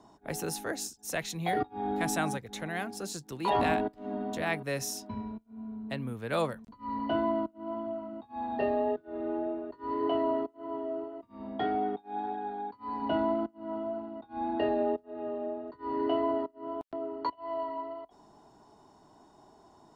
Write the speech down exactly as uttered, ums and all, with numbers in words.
All right, so this first section here kind of sounds like a turnaround. So let's just delete that, drag this, and move it over.